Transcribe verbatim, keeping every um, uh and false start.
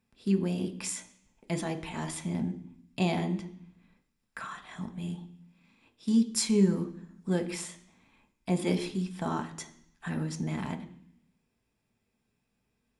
He wakes as I pass him, and, God help me, he too looks as if he thought I was mad.